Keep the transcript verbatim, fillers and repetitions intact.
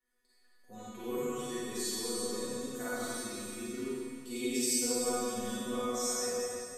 Contornos de pessoas dentro de caixas de vidro que estão alinhando a passarela.